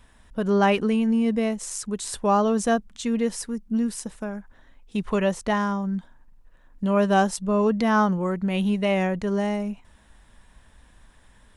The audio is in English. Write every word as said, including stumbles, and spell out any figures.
Put lightly in the abyss, which swallows up Judas with Lucifer, he put us down, nor thus bowed downward may he there delay.